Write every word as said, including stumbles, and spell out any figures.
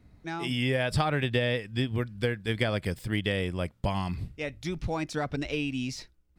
now? Yeah, it's hotter today. They, we're, they're, they've got like a three-day like bomb. Yeah, dew points are up in the eighties.